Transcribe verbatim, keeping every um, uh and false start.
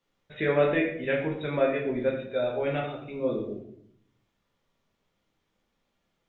Erreakzio batek irakurtzen badigu idatzita dagoena jakingo dugu.